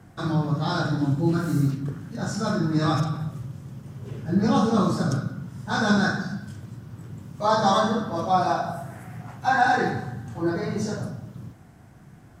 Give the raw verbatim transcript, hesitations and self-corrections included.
رحمه الله تعالى في منظومته بأسباب الميراث. الميراث له سبب، هذا مات فأتى رجل وقال أنا أرث، قلنا بين سبب